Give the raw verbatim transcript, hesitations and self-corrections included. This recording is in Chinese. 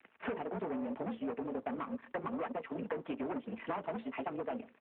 后台的工作人员同时有多么的繁忙跟忙乱，在处理跟解决问题，然后同时台上又在演。